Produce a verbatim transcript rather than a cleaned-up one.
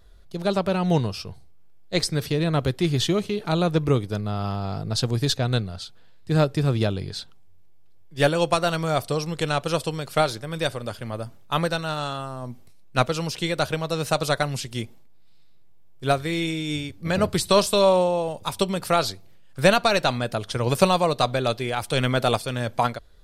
και βγάλει τα πέρα μόνος σου. Έχεις την ευκαιρία να πετύχεις ή όχι, αλλά δεν πρόκειται να, να σε βοηθήσει κανένας. Τι θα, τι θα διάλεγες? Διαλέγω πάντα να είμαι ο εαυτός μου και να παίζω αυτό που με εκφράζει. Δεν με ενδιαφέρουν τα χρήματα. Άμα ήταν να, να παίζω μουσική για τα χρήματα, δεν θα έπαιζα καν μουσική. Δηλαδή, mm. μένω πιστός στο αυτό που με εκφράζει. Δεν απαραίτητα metal, ξέρω εγώ. Δεν θέλω να βάλω ταμπέλα ότι αυτό είναι metal, αυτό είναι punk.